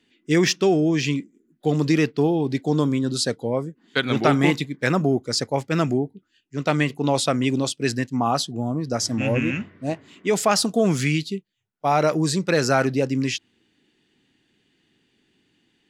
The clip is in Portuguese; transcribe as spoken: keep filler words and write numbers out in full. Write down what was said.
Eu estou hoje como diretor de condomínio do Secov, Pernambuco. juntamente com Pernambuco, a Secov Pernambuco, juntamente com o nosso amigo, nosso presidente Márcio Gomes, da CEMOB, uhum. né? E eu faço um convite para os empresários de administração